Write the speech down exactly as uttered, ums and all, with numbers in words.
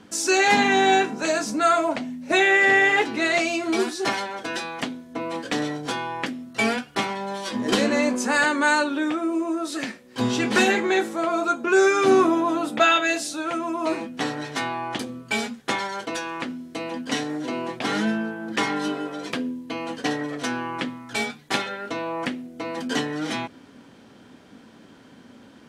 Said there's no head games, and anytime I lose, she begged me for the blues, Bobby Sue.